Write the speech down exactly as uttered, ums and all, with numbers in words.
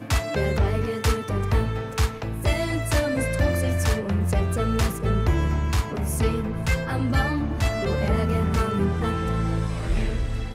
Wir drei Geduld und Hand. Seltsames trug sich zu und Seltsames in und sehen am Baum, wo er gehangen hat.